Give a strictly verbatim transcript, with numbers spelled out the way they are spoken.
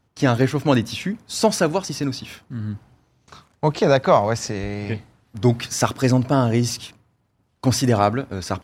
qu'il y a un réchauffement des tissus sans savoir si c'est nocif. Mmh. Ok, d'accord. Ouais, c'est... Okay. Donc, ça ne représente pas un risque considérable. Euh, ça